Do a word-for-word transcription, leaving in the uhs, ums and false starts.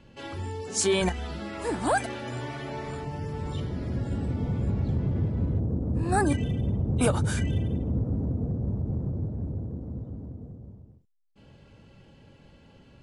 しな。何？いや。